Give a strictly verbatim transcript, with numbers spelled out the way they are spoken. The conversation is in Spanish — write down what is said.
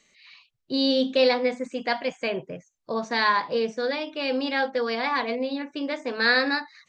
y que las necesita presentes. O sea, eso de que, mira, te voy a dejar el niño el fin de semana,